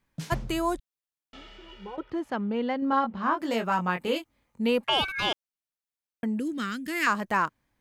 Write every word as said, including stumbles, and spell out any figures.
તેઓ બૌદ્ધ સંમેલનમાં ભાગ લેવા માટે નેપાળ કાઠમંડુમાં ગયા હતા.